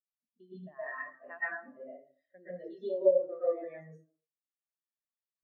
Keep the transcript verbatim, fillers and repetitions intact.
feedback that happened from the people, programs,